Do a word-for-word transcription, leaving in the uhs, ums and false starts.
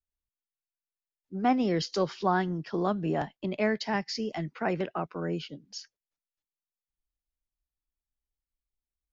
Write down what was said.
Many are still flying in Colombia in air taxi and private operations.